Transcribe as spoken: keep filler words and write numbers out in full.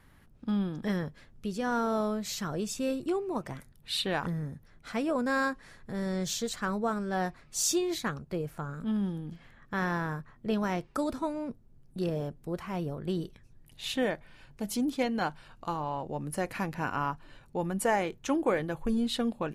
嗯嗯，比较少一些幽默感。是啊，嗯，还有呢，嗯，时常忘了欣赏对方。嗯啊，另外沟通也不太有力。是。那今天呢，呃，我们再看看啊，我们在中国人的婚姻生活